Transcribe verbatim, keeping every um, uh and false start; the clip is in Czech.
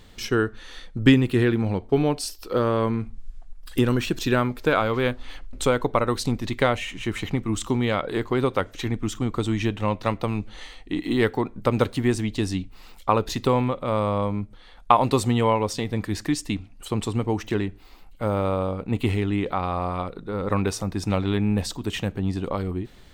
by Nikki Haley mohlo pomoct. Um, jenom ještě přidám k té Iově, co je jako paradoxní, ty říkáš, že všechny průzkumy, a jako je to tak, všechny průzkumy ukazují, že Donald Trump tam, jako, tam drtivě zvítězí, ale přitom, um, a on to zmiňoval vlastně i ten Chris Christie v tom, co jsme pouštěli, uh, Nikki Haley a Ron DeSantis nalili neskutečné peníze do Iovy.